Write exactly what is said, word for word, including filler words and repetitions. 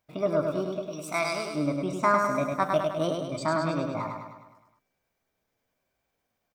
philosophique, il s'agit d'une puissance d'être affecté et de changer d'état.